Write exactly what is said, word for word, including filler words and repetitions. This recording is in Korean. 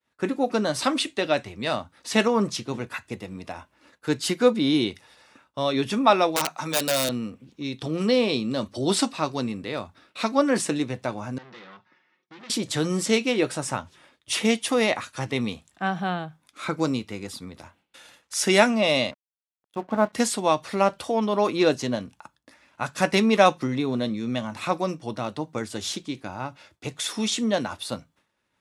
그리고 그는 삼십 대가 되며 새로운 직업을 갖게 됩니다. 그 직업이 어, 요즘 말로 하면은 이 동네에 있는 보습 학원인데요. 학원을 설립했다고 하는데요. 이것이 전 세계 역사상 최초의 아카데미 아하. 학원이 되겠습니다. 서양의 소크라테스와 플라톤으로 이어지는 아카데미라 불리우는 유명한 학원보다도 벌써 시기가 백수십 년 앞선